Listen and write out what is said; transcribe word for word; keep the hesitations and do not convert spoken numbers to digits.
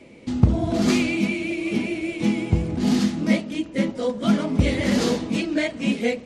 Me quité todos los miedos y me dije